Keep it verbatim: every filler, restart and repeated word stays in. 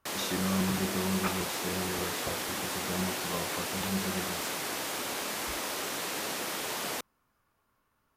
Gushyira muri gahunda zose bashaka kuzijyamo tuzabafasha nk'inzego zose.